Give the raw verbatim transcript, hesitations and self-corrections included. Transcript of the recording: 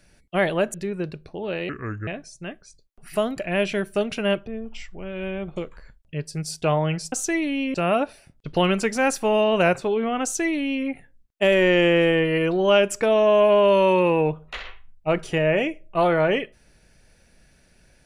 All right, let's do the deploy test next. Func Azure Function App Bitch Webhook. It's installing C stuff. Deployment successful. That's what we want to see. Hey, let's go. Okay. All right.